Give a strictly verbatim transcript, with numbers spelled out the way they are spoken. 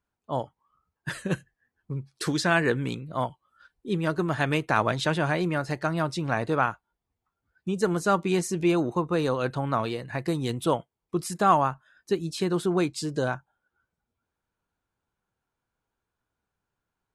哦，屠杀人民哦，疫苗根本还没打完，小小孩疫苗才刚要进来，对吧？你怎么知道 B A 四 B A 五 会不会有儿童脑炎还更严重？不知道啊，这一切都是未知的啊。